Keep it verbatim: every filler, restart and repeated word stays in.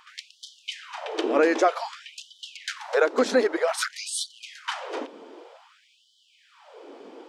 और ये चाकू मेरा कुछ नहीं बिगाड़ सकती।